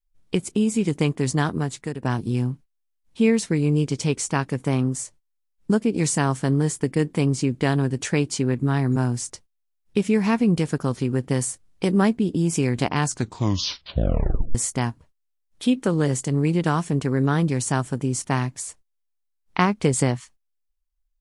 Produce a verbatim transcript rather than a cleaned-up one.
It's easy to think there's not much good about you. Here's where you need to take stock of things. Look at yourself and list the good things you've done or the traits you admire most. If you're having difficulty with this, it might be easier to ask a close step. Keep the list and read it often to remind yourself of these facts. Act as if